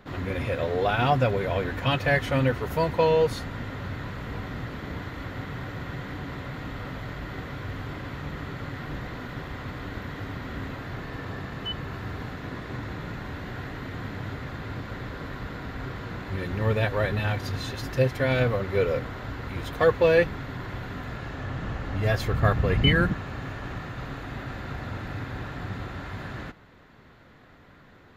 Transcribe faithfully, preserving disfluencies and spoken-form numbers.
I'm going to hit allow. That way all your contacts are on there for phone calls. I'm going to ignore that right now because it's just a test drive. I'm going to go to use CarPlay. Yes for CarPlay here.